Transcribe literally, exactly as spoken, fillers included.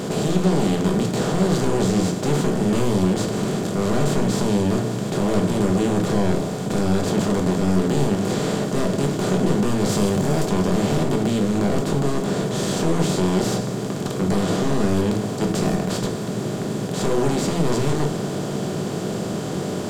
Even then, because there's these different names referencing to what, you know, we would call God, some sort of divine being, that it couldn't have been the same author. There had to be multiple sources behind the text. So what he's saying is,